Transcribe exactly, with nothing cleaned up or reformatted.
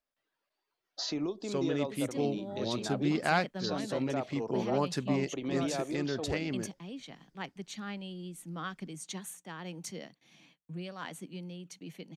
Si l'últim so dia many del termini és want to be actors. So many people want to be into entertainment. Into Asia, like the Chinese market is just starting to realize that you need to be fit and